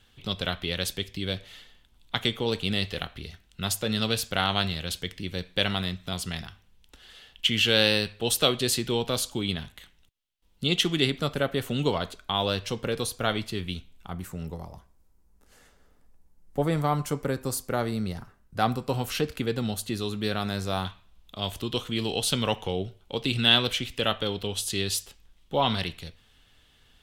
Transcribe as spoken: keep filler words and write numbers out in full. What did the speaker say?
hypnoterapie, respektíve akékoľvek inej terapie. Nastane nové správanie, respektíve permanentná zmena. Čiže postavte si tú otázku inak. Nie či bude hypnoterapia fungovať, ale čo preto spravíte vy, aby fungovala. Poviem vám, čo preto spravím ja. Dám do toho všetky vedomosti zozbierané za v túto chvíľu osem rokov od tých najlepších terapeutov z ciest po Amerike.